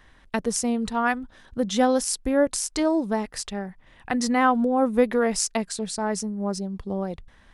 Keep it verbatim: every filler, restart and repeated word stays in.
At the same time, the jealous spirit still vexed her, and now more vigorous exercising was employed.